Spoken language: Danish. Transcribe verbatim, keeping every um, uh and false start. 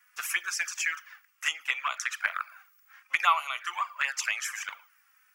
The Fitness Institute, din genvej til eksperterne. Mit navn er Henrik Duer, og jeg er træningsfysiolog.